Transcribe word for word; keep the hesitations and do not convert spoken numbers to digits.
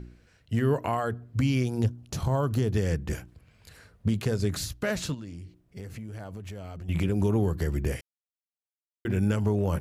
You are being targeted, because especially if you have a job and you get them to go to work every day, you're the number one.